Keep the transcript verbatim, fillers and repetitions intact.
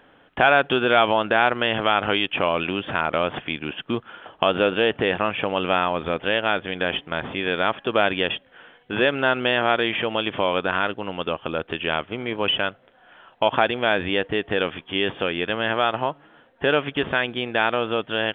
تردد روان در محورهای چهارلوز، هراس، فیروزکوه، آزادراه تهران شمال و آزادراه قزوین دشت مسیر رفت و برگشت ضمناً محورهای شمالی فاقد هر گونه مداخلات جوی می باشند. آخرین وضعیت ترافیکی سایر محورها: ترافیک سنگین در آزادراه